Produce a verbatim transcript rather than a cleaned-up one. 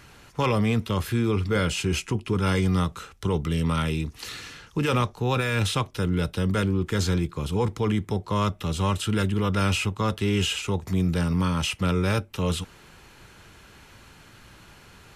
valamint a fül belső struktúráinak problémái. Ugyanakkor e szakterületen belül kezelik az orrpolipokat, az arcüreggyulladásokat és sok minden más mellett az